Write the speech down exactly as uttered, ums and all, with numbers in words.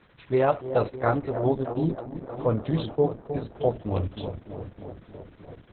quert das ganze Ruhrgebiet von Duisburg bis Dortmund.